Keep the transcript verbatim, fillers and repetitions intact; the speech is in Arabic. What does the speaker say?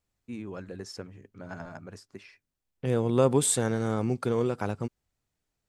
ولا لسه مش ما مارستش؟ إيه والله، بص يعني انا ممكن اقول لك على كام